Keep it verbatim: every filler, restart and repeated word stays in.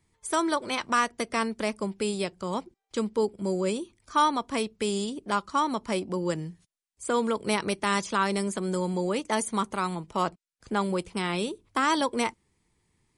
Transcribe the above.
សូមលោកអ្នកបើកទៅកាន់ព្រះគម្ពីរយ៉ាកុបជំពូកមួយខម្ភៃពីរដល់ខម្ភៃបួនសូមលោកអ្នកមេត្តាឆ្លើយនឹងសំណួរមួយដោយស្មោះត្រង់បំផុតក្នុងមួយថ្ងៃតើលោកអ្នក